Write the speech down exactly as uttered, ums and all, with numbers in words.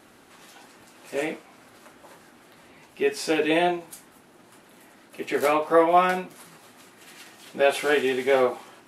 Okay. Get set in. Get your Velcro on. That's ready to go.